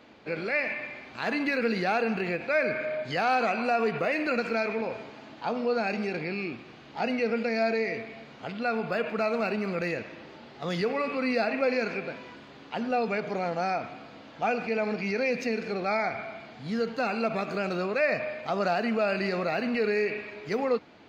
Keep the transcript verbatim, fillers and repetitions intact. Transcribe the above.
அறிஞர்கள் யார் என்று கேட்டால் யார் அல்லாஹ்வை பயந்து நடக்கிறார்களோ அவங்க தான் அறிஞர்கள். அறிஞர்கள்ட்ட யாரு? அல்லாஹ்வை பயப்படாதவன் அறிஞன் கிடையாது. அவன் எவ்வளோ பெரிய அறிவாளியாக இருக்கட்டும், அல்லாஹ்வை பயப்படுறானா, வாழ்க்கையில் அவனுக்கு இறையச்சம் இருக்கிறதா, இதைத்தான் அல்லாஹ் பார்க்குறானே தவிர அவர் அறிவாளி, அவர் அறிஞர் எவ்வளோ